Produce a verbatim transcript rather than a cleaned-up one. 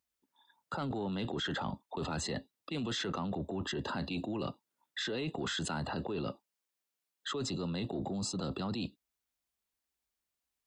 看过美股市场会发现，并不是港股估值太低估了，是 A 股实在太贵了。说几个美股公司的标的。